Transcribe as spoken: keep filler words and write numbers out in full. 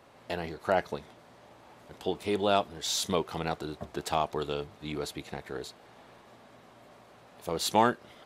and I hear crackling. I pull the cable out, and there's smoke coming out the, the top where the, the U S B connector is. If I was smart,